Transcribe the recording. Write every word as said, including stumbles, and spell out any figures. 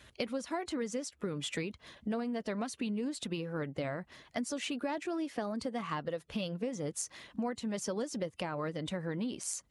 It was hard to resist Broome Street, knowing that there must be news to be heard there, and so she gradually fell into the habit of paying visits, more to Miss Elizabeth Gower than to her niece.